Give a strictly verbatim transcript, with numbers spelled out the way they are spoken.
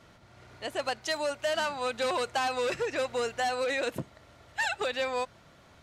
जैसे बच्चे बोलते हैं ना, वो जो होता है वो जो बोलता है वही होता है। मुझे वो